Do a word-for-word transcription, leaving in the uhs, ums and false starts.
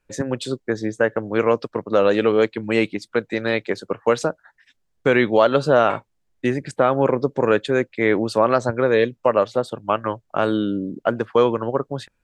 Dicen muchos que sí está de que muy roto, pero pues la verdad yo lo veo de que muy X, siempre tiene de que super fuerza, pero igual, o sea, dicen que estaba muy roto por el hecho de que usaban la sangre de él para dársela a su hermano, al, al de fuego, que no me acuerdo cómo se llama.